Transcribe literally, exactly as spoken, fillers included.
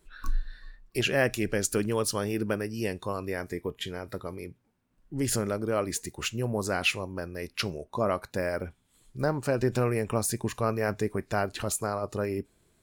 És elképesztő, hogy nyolcvanhétben egy ilyen kalandjátékot csináltak, ami viszonylag realisztikus nyomozás van benne, egy csomó karakter, nem feltétlenül ilyen klasszikus kalandjáték, hogy tárgyhasználatra